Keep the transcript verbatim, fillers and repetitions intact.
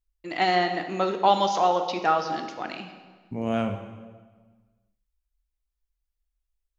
and, and mo almost all of two thousand twenty. Wow.